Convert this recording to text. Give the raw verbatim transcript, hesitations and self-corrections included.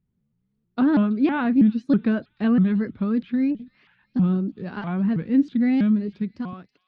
Um, yeah, if you just look up Ellen Everett Poetry, um, I have an Instagram and a TikTok.